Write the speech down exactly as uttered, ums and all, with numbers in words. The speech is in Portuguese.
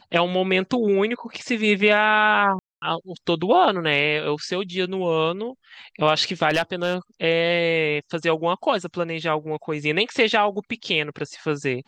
é um momento único que se vive a, a- o- todo ano, né? É o seu dia no ano. Eu acho que vale a pena é, fazer alguma coisa, planejar alguma coisinha, nem que seja algo pequeno para se fazer.